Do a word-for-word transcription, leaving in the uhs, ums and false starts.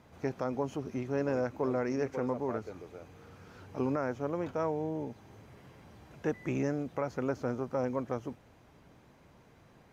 que están con sus hijos en edad escolar y de extrema pobreza. Alguna vez, eso es la mitad, uh, te piden para hacerle censo, te vas a encontrar su